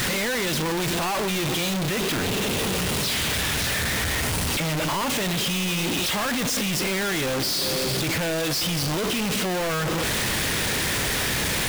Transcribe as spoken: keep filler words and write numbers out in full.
the areas where we thought we had gained victory. And often he targets these areas because he's looking for